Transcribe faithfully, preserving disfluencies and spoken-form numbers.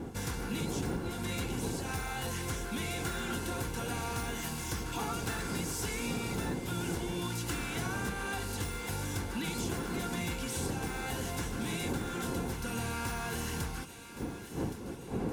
Nincs útna visszaáll, mélyből utat talál. Halld meg, mi szívedből úgy kiállt. Nincs útja, mégis száll, mélyből utat talál.